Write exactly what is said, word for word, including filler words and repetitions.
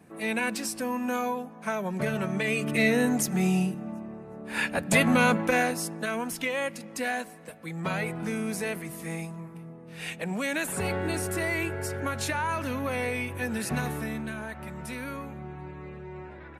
And I just don't know how I'm gonna make ends meet. I did my best, now I'm scared to death that we might lose everything. And when a sickness takes my child away and there's nothing I can do,